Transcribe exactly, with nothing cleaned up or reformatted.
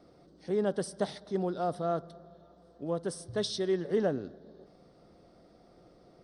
حين تستحكم الآفات وتستشري العلل